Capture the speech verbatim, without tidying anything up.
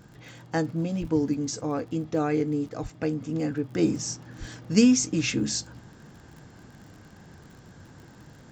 and many buildings are in dire need of painting and repairs. These issues